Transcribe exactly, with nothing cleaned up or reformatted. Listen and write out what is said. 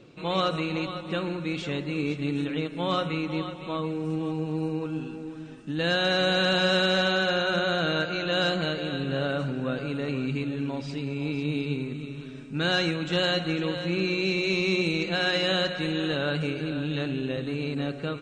قابل التوب شديد العقاب ذي الطول لا إله إلا هو إليه المصير ما يجادل في آيات الله إلا الذين كفروا